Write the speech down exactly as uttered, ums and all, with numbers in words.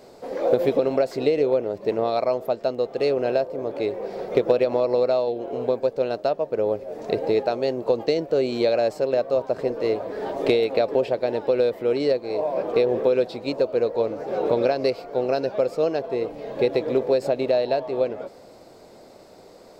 Me fui con un brasilero y bueno, este, nos agarraron faltando tres, una lástima que, que podríamos haber logrado un, un buen puesto en la etapa, pero bueno, este, también contento y agradecerle a toda esta gente que, que apoya acá en el pueblo de Florida, que, que es un pueblo chiquito pero con, con, grandes, con grandes personas, este, que este club puede salir adelante y bueno.